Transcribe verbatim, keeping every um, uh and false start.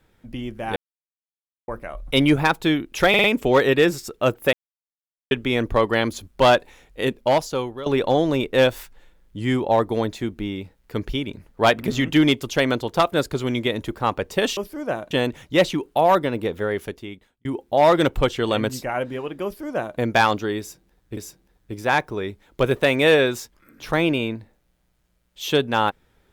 be that yeah. workout. And you have to train for it. It is a thing that should be in programs, but it also really only if you are going to be competing, right? Because mm-hmm. you do need to train mental toughness, because when you get into competition, go through that. Yes, you are going to get very fatigued. You are going to push your limits. And you got to be able to go through that. And boundaries. Exactly. But the thing is, training should not